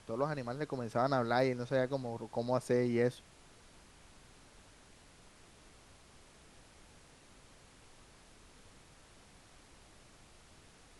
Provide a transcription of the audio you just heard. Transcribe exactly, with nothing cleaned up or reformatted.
todos los animales le comenzaban a hablar y él no sabía cómo, cómo hacer y eso.